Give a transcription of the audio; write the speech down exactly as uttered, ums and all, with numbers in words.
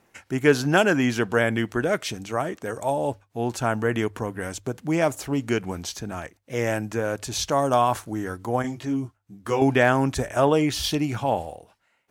because none of these are brand new productions, right? They're all old-time radio programs, but we have three good ones tonight. And uh, to start off, we are going to go down to L A City Hall